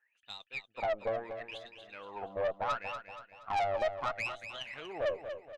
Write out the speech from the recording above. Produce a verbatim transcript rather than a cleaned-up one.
topic, but I'm very interested to know a little more about it. Uh, what topic is Hulu?